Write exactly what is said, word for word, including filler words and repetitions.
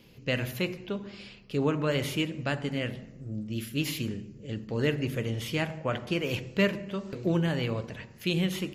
perfecto que, vuelvo a decir, va a tener difícil el poder diferenciar cualquier experto una de otra. Fíjense